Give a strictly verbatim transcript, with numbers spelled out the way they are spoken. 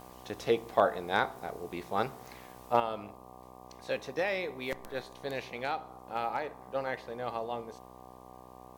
to take part in that. That will be fun. Um, so today we are just finishing up. Uh, I don't actually know how long this